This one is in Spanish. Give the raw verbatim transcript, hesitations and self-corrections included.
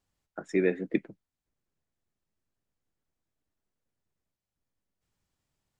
así de ese tipo.